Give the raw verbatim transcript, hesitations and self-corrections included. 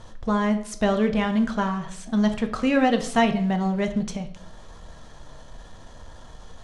Blythe spelled her down in class and left her clear out of sight in mental arithmetic.